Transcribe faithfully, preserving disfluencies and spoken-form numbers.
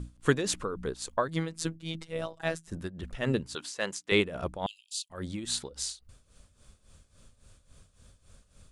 For this purpose, arguments of detail as to the dependence of sense data upon us are useless.